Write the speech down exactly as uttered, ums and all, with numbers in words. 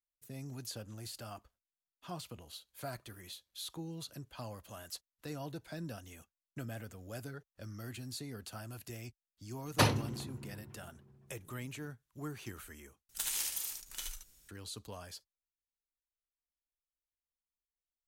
everything would suddenly stop. Hospitals, factories, schools, and power plants, they all depend on you. No matter the weather, emergency, or time of day, you're the ones who get it done. At Grainger, we're here for you. Real supplies.